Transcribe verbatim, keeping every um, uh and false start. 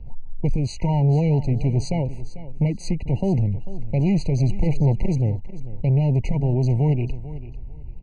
with his strong loyalty to the South, might seek to hold him, at least as his personal prisoner, and now the trouble was avoided.